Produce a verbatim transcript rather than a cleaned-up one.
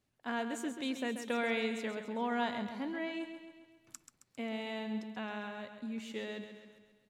Uh, this is B-Side Stories. You're with Laura and Henry, and uh, you should